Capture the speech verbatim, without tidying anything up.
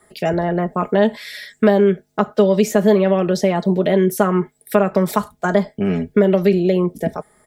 flickvän eller partner. Men att då vissa tidningar valde att säga att hon bodde ensam för att de fattade. Mm. Men de ville inte fatta.